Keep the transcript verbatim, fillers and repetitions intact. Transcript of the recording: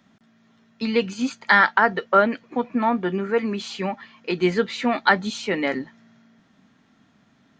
Il existe un add-on contenant de nouvelles missions et des options additionnelles.